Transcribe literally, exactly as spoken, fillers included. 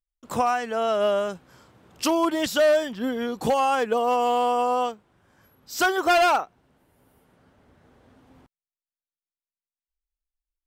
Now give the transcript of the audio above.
快乐，祝你生日快乐，生日快乐！